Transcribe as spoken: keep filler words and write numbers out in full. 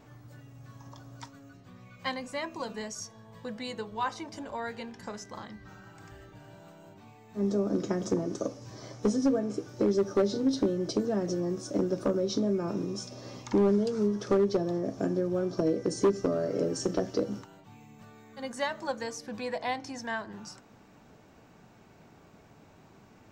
An example of this would be the Washington-Oregon coastline. Continental and continental. This is when there's a collision between two continents and the formation of mountains, and when they move toward each other under one plate, the seafloor is subducted. An example of this would be the Andes Mountains.